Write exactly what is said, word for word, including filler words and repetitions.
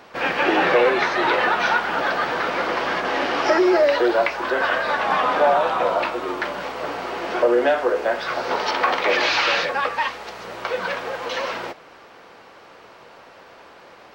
See, that's the difference. But remember it next time. Okay.